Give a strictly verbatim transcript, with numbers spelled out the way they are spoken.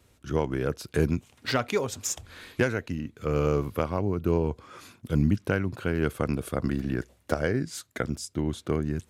Ja, jetzt. En Jackie Osms. Ja, Jackie, äh, wir haben da eine Mitteilung gekriegt von der Familie Theis. Kannst du es da jetzt